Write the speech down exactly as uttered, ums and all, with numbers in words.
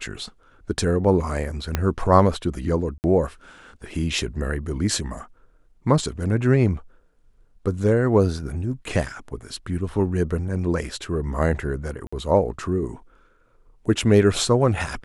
pictures, the terrible lions, and her promise to the yellow dwarf that he should marry Bellissima, must have been a dream. But there was the new cap with its beautiful ribbon and lace to remind her that it was all true, which made her so unhappy